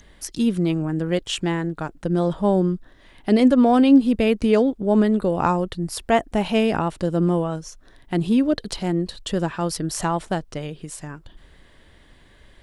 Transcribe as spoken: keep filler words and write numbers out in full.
It was evening when the rich man got the mill home, and in the morning he bade the old woman go out and spread the hay after the mowers, and he would attend to the house himself that day, he said.